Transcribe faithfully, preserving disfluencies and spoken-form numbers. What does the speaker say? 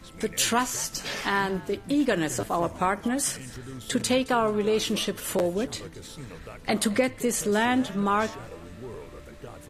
the trust and the eagerness of our partners to take our relationship forward and to get this landmark